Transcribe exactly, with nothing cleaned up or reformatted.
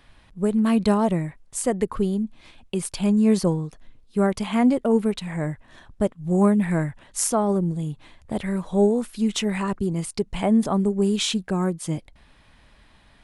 "When my daughter," said the queen, "is ten years old, you are to hand it over to her, but warn her solemnly that her whole future happiness depends on the way she guards it."